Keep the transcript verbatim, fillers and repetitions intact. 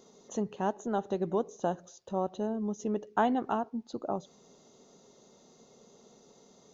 Sind Kerzen auf der Geburtstagstorte, muss sie mit einem Atemzug aus.